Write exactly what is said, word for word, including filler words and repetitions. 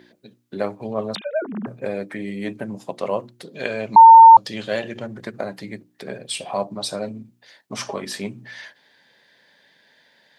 لو هو مثلًا آآ بيدمن مخدرات، آآ دي غالبًا بتبقى نتيجة صحاب مثلًا مش كويسين.